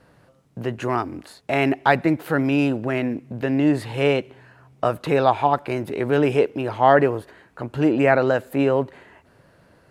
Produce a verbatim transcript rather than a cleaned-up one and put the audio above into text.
the drums. And I think for me, when the news hit of Taylor Hawkins, it really hit me hard. It was completely out of left field.